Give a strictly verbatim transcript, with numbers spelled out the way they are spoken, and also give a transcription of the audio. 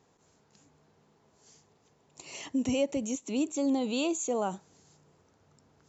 да это действительно весело